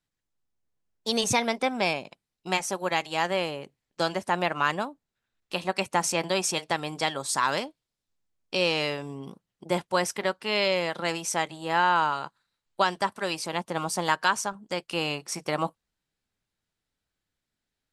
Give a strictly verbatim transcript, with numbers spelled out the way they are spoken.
Inicialmente me, me aseguraría de dónde está mi hermano, qué es lo que está haciendo y si él también ya lo sabe. Em, Después creo que revisaría cuántas provisiones tenemos en la casa, de que si tenemos